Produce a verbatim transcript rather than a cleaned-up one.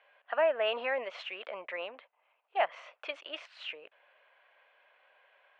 Have I lain here in the street and dreamed? Yes, 'tis East Street.